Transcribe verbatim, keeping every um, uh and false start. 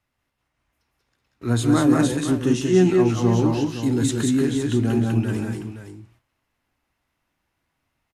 Les mares protegien els ous i les cries durant un any.